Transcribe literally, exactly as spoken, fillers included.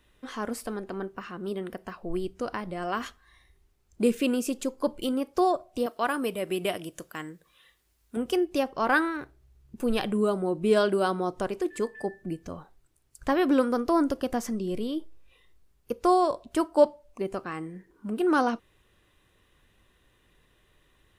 harus teman-teman pahami dan ketahui itu adalah definisi cukup ini tuh tiap orang beda-beda gitu kan. Mungkin tiap orang punya dua mobil, dua motor itu cukup gitu. Tapi belum tentu untuk kita sendiri itu cukup gitu kan. Mungkin malah